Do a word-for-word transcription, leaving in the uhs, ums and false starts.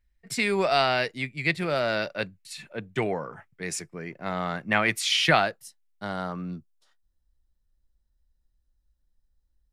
to uh you, you get to a, a a door basically. Uh now it's shut. Um